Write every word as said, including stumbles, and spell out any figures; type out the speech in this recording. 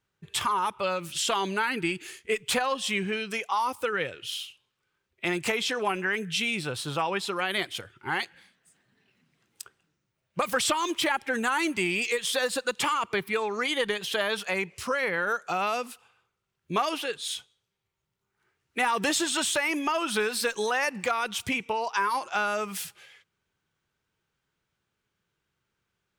top of Psalm ninety, it tells you who the author is. And in case you're wondering, Jesus is always the right answer, all right? But for Psalm chapter ninety, it says at the top, if you'll read it, it says a prayer of Moses. Now, this is the same Moses that led God's people out of